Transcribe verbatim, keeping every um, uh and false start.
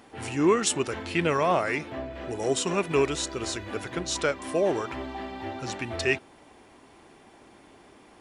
Viewers with a keener eye will also have noticed that a significant step forward has been taken.